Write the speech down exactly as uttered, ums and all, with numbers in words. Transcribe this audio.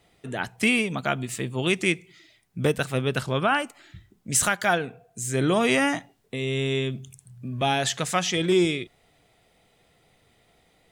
לדעתי, מכבי פייבוריטית, בטח ובטח בבית. משחק קל זה לא יהיה. בהשקפה שלי,